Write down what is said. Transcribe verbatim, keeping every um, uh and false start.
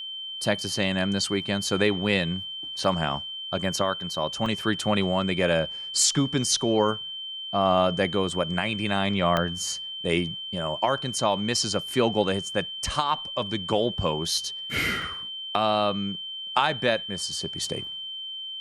Texas A and M this weekend, so they win somehow against Arkansas. twenty-three twenty-one, they get a scoop and score uh, that goes, what, ninety-nine yards. They, you know, Arkansas misses a field goal that hits the top of the goalpost. Um, I bet Mississippi State.